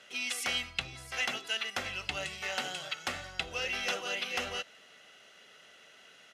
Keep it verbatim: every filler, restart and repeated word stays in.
Isim Kenotalin Milon Waria Waria Waria